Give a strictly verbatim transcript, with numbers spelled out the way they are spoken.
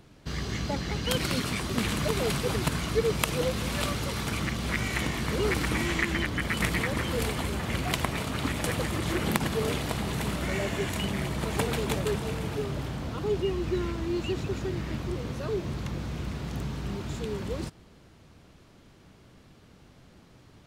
А я, я, я за что сами такие? За ум. Ничего.